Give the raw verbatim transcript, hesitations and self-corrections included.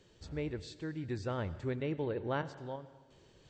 It's made of sturdy design to enable it last long.